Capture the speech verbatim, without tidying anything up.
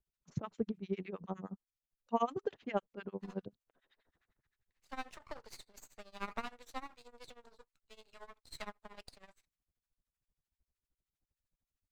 masraflı gibi geliyor bana. Pahalıdır fiyatları onların. Sen çok alışmışsın ya. Ben güzel bir indirim bulup bir yoğurt şey yapma makinesi